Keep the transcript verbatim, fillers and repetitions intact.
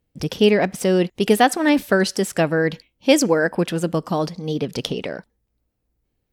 Decatur episode, because that's when I first discovered his work, which was a book called Native Decatur.